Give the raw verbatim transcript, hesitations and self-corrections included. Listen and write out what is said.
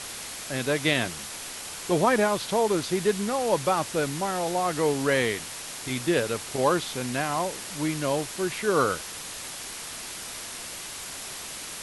And again. The White House told us he didn't know about the Mar-a-Lago raid. He did, of course, and now we know for sure.